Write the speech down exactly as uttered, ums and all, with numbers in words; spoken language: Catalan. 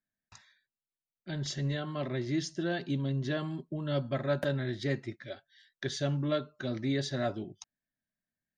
Ensenyem el registre i mengem una barreta energètica, que sembla que el dia serà dur.